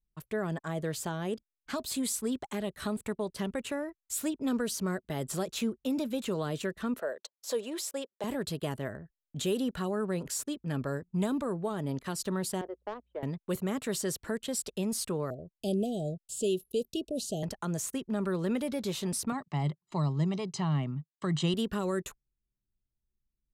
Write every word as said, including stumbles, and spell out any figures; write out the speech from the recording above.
on either side helps you sleep at a comfortable temperature. Sleep Number smart beds let you individualize your comfort so you sleep better together. J D Power ranks Sleep Number number one in customer satisfaction with mattresses purchased in-store. And now, save fifty percent on the Sleep Number limited edition smart bed for a limited time. For J D Power